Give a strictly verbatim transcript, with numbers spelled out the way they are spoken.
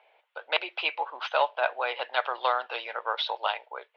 But maybe people who felt that way had never learned the universal language.